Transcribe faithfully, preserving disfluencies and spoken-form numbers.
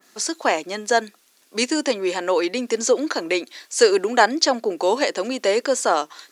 sức khỏe nhân dân. Bí thư Thành ủy Hà Nội Đinh Tiến Dũng khẳng định sự đúng đắn trong củng cố hệ thống y tế cơ sở,